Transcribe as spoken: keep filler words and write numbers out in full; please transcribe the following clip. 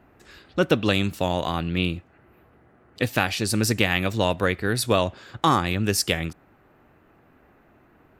Let the blame fall on me. If fascism is a gang of lawbreakers, well, I am this gang.